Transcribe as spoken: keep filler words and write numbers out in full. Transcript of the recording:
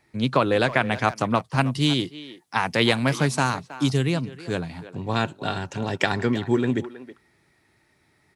อย่างนี้ก่อนเลยแล้วกันนะครับสำหรับท่านที่อาจจะยังไม่ค่อยทราบอีเธเรียมคืออะไรฮะผมว่าทางรายการก็มีพูดเรื่องบิต